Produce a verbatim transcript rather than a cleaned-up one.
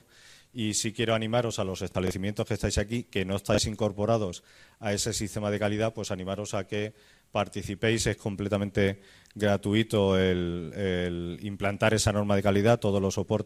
Y sí quiero animaros a los establecimientos que estáis aquí, que no estáis incorporados a ese sistema de calidad, pues animaros a que participéis. Es completamente gratuito el, el implantar esa norma de calidad, todos los soportes